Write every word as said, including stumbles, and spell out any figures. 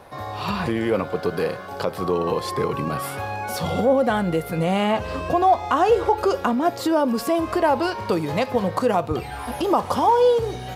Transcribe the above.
というようなことで活動をしております。そうなんですね。この愛北アマチュア無線クラブというね、このクラブ、今会員